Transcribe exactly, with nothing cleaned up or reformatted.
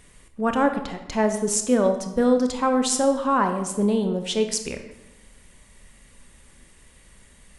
What architect has the skill to build a tower so high as the name of Shakespeare?